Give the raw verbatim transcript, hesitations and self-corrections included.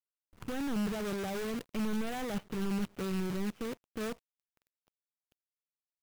Fue nombrado Lowell en honor al astrónomo estadounidense Todd